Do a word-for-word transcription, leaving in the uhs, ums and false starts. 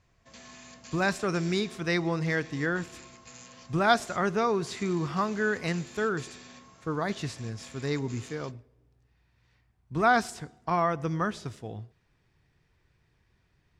Blessed are the meek, for they will inherit the earth. Blessed are those who hunger and thirst for righteousness, for they will be filled. Blessed are the merciful,